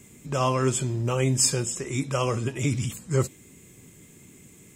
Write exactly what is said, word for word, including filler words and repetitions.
dollars and nine cents to eight dollars and eighty cents.